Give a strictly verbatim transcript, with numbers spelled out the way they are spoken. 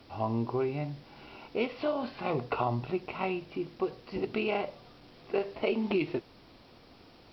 Hungarian. It's all so complicated, but to be a, the thing is,